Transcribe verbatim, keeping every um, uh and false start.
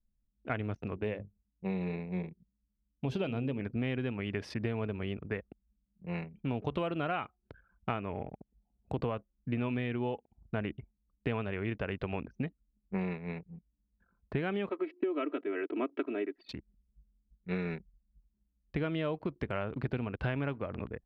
ありますので、うんうん、もう手段何でもいいです。メールでもいいですし、電話でもいいので、うん、もう断るなら、あの、断りのメールをなり、電話なりを入れたらいいと思うんですね。うんうん、手紙を書く必要があるかと言われると全くないですし、うん、手紙は送ってから受け取るまでタイムラグがあるので、